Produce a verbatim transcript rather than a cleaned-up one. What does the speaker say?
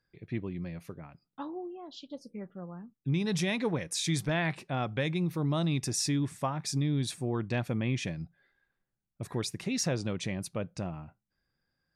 people you may have forgotten. Oh, yeah, she disappeared for a while. Nina Jankowicz, she's back uh, begging for money to sue Fox News for defamation. Of course, the case has no chance, but uh,